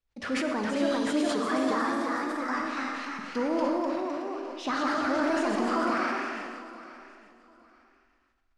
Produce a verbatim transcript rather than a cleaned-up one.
图书馆借一些喜欢的读物，然后和朋友分享读后感。